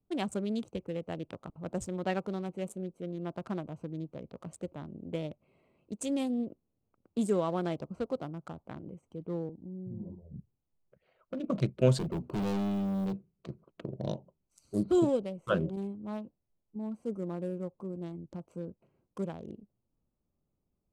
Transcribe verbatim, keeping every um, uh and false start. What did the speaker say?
に遊びに来てくれたりとか、私も大学の夏休み中にまたカナダ遊びに行ったりとかしてたんで、いちねん以上会わないとかそういうことはなかったんですけど、うん、今結婚してろくねんめってことは、そうですね、はい、ま、もうすぐ丸ろくねん経つぐらい